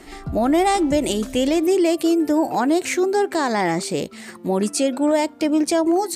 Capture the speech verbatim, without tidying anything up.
মনে রাখবেন এই তেলে দিলে কিন্তু অনেক সুন্দর কালার আসে। মরিচের গুঁড়ো এক টেবিল চামচ,